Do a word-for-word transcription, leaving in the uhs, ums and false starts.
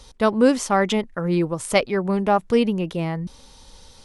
Don't move, Sergeant, or you will set your wound off bleeding again.